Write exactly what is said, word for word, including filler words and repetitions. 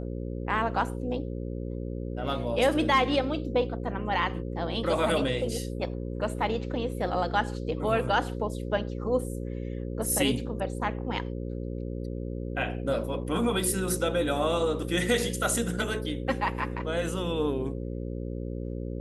Ah, ela gosta também. Ela gosta. Eu me daria muito bem com a tua namorada, então, hein? Provavelmente. Gostaria de conhecê-la. Ela gosta de terror, uhum. gosta de post-punk russo. Gostaria Sim. de conversar com ela. É, não, provavelmente você se dá melhor do que a gente tá se dando aqui. Mas o...